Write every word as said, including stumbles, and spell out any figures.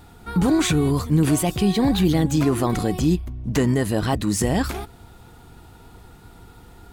Bonjour, nous vous accueillons du lundi au vendredi de neuf heures à douze heures